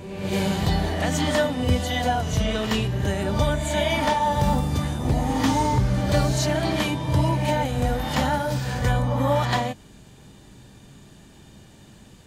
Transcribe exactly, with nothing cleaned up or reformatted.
但始终也知道，只有你对我最好。都将离不开。